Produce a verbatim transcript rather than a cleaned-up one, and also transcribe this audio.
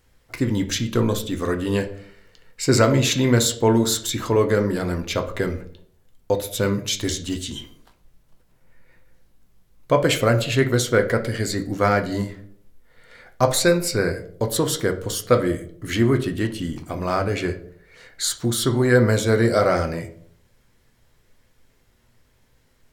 aktivní přítomnosti v rodině se zamýšlíme spolu s psychologem Janem Čapkem, otcem čtyř dětí. Papež František ve své katechezi uvádí: absence otcovské postavy v životě dětí a mládeže způsobuje mezery a rány.